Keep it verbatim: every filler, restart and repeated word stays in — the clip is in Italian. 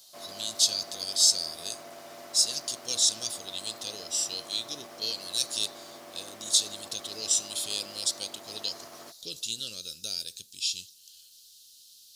comincia a attraversare, se anche poi il semaforo diventa rosso, il gruppo non è che eh, dice è diventato rosso, mi fermo e aspetto quello dopo, continuano ad andare, capisci?